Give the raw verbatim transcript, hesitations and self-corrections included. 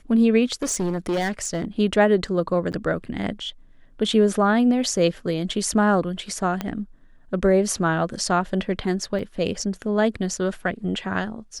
When he reached the scene of the accident, he dreaded to look over the broken edge. But she was lying there safely, and she smiled when she saw him, a brave smile that softened her tense white face into the likeness of a frightened child's.